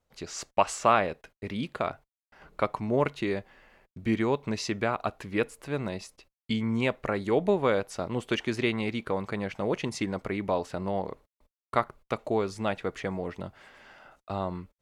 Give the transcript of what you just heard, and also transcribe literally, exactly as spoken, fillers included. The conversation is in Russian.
спасает Рика, как Морти берет на себя ответственность и не проебывается. Ну, с точки зрения Рика он, конечно, очень сильно проебался, но как такое знать вообще можно? Um,